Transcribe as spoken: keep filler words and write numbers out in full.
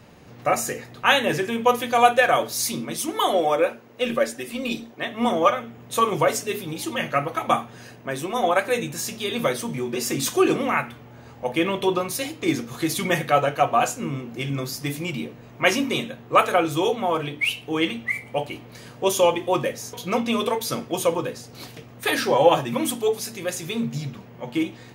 Tá certo. Ah, Enéas, ele também pode ficar lateral. Sim, mas uma hora ele vai se definir, né? Uma hora só não vai se definir se o mercado acabar. Mas uma hora acredita-se que ele vai subir ou descer. Escolha um lado. Ok? Não estou dando certeza, porque se o mercado acabasse, ele não se definiria. Mas entenda, lateralizou, uma hora ele... Ou ele... Ok. Ou sobe ou desce. Não tem outra opção. Ou sobe ou desce. Fechou a ordem. Vamos supor que você tivesse vendido, ok?